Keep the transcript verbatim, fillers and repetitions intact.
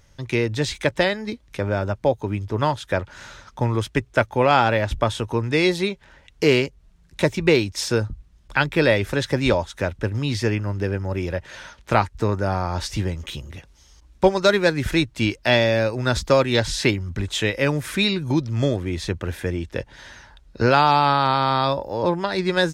Anche Jessica Tandy, che aveva da poco vinto un Oscar con lo spettacolare A spasso con Daisy, e Kathy Bates, anche lei fresca di Oscar per Misery non deve morire, tratto da Stephen King. Pomodori verdi fritti è una storia semplice, è un feel good movie se preferite. La ormai di mezza